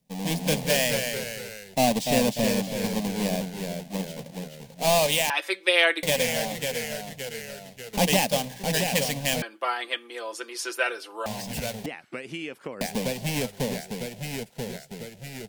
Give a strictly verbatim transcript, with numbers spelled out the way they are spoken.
Uh, the Sheriff and yeah, yeah, oh yeah, I think they are together. They are together. I get on her kissing him and buying him meals, and he says that is wrong. Yeah, but he of course. But he of course. But he of course. But he of course.